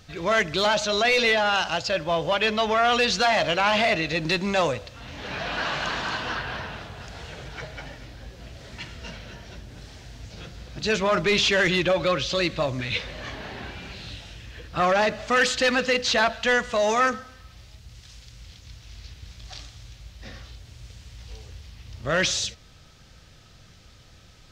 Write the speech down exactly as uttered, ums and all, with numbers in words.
The word glossolalia, I said, well, what in the world is that? And I had it and didn't know it. I just want to be sure you don't go to sleep on me. All right, First Timothy chapter four. Verse